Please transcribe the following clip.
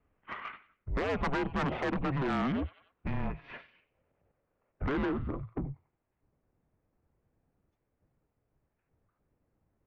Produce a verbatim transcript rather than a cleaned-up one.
اعتبرت الحرب النووية؟ لماذا؟